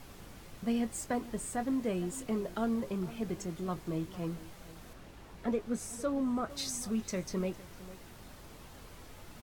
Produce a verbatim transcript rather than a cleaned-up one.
They had spent the seven days in uninhibited lovemaking, and it was so much sweeter to make